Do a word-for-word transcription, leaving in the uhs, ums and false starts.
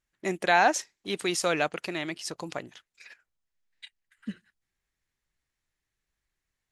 entradas y fui sola porque nadie me quiso acompañar.